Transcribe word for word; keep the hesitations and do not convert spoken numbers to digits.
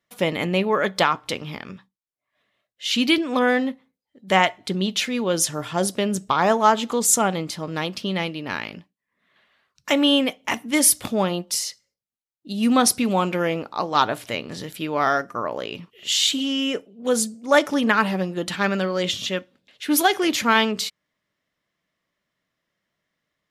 and they were adopting him. She didn't learn that Dmitri was her husband's biological son until nineteen ninety-nine. I mean, at this point, you must be wondering a lot of things if you are a girly. She was likely not having a good time in the relationship. She was likely trying to